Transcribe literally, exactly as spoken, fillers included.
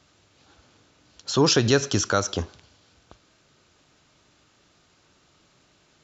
слушать детские сказки